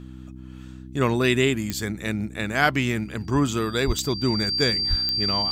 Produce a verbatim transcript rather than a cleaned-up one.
you know, in the late eighties, and, and, and Abby and, and Bruiser, they were still doing their thing. You know,